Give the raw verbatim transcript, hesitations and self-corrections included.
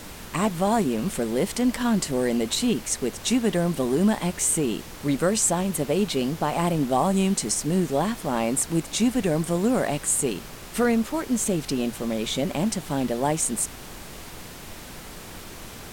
Add volume for lift and contour in the cheeks with Juvederm Voluma X C. Reverse signs of aging by adding volume to smooth laugh lines with Juvederm Volure X C. For important safety information and to find a licensed